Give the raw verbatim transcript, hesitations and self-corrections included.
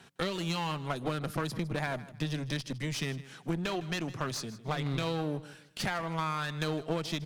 early on, like one of the first people to have digital distribution with no middle person, like mm. no Caroline, no Orchard,